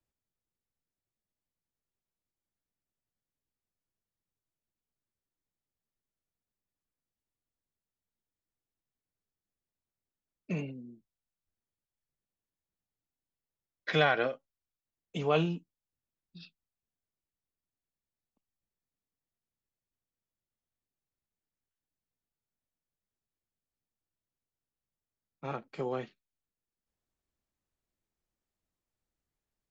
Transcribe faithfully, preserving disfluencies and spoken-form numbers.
Mm, claro, igual, ah, qué guay.